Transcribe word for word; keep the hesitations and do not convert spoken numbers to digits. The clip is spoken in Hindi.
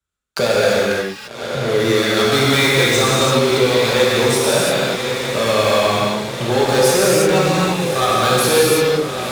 करेक्ट। ये अभी मैं एक एग्जांपल जो मेरे दोस्त है, अ, वो कैसे एकदम, अ, मैं उसे